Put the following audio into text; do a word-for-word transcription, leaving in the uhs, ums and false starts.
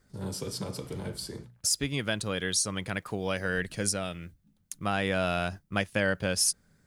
Uh, so that's not something I've seen. Speaking of ventilators, something kind of cool I heard, because um, my uh, my therapist